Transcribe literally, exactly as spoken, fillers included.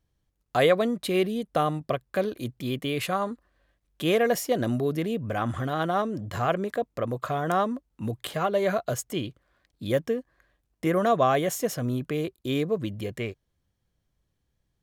अयवञ्चेरी ताम्प्रक्कल् इत्येतेषां केरळस्य नम्बूदिरीब्राह्मणानां धार्मिकप्रमुखाणां मुख्यालयः अस्ति यत् तिरुणवायस्य समीपे एव विद्यते।